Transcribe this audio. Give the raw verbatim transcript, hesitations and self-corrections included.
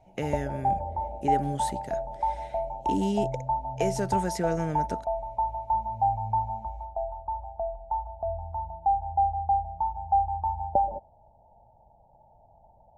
eh, y de música. Y es otro festival donde me toca.